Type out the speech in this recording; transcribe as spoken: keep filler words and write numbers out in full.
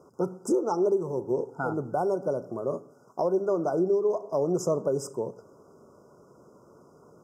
ಪ್ರತಿಯೊಂದು ಅಂಗಡಿಗೆ ಹೋಗು, ಒಂದು ಬ್ಯಾನರ್ ಕಲೆಕ್ಟ್ ಮಾಡು, ಅವರಿಂದ ಒಂದು ಐನೂರು ಒಂದು ಸಾವಿರ ರೂಪಾಯಿ ಇಸ್ಕೋ.